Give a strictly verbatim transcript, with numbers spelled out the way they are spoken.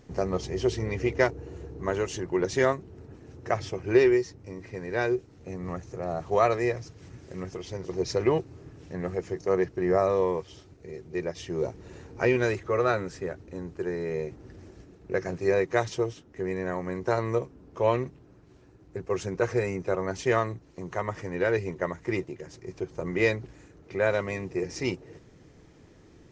Eso significa mayor circulación, casos leves en general en nuestras guardias, en nuestros centros de salud, en los efectores privados eh, de la ciudad. Hay una discordancia entre la cantidad de casos que vienen aumentando con el porcentaje de internación en camas generales y en camas críticas. Esto es también claramente así.